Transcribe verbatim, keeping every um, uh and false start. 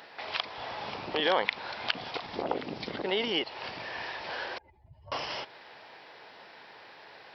What are you doing? Fucking idiot.